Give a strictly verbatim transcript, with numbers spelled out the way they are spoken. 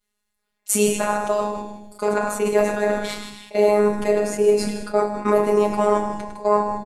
Sí, exacto, cosas así, ya sabes. Em, pero sí, eso es lo que me tenía como un poco